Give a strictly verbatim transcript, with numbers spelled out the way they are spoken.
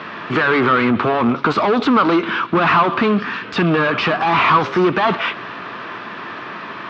Very, very important, because ultimately we're helping to nurture a healthier bed.